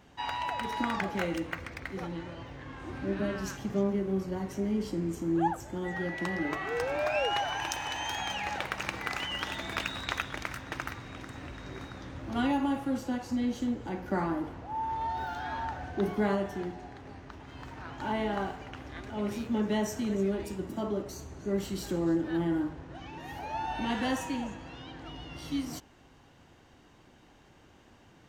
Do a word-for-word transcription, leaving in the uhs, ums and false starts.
It's complicated, isn't it? Everybody just keep on getting those vaccinations and it's going to get better. When I got my first vaccination, I cried with gratitude. I uh, I was with my bestie and we went to the Publix grocery store in Atlanta. My bestie, she's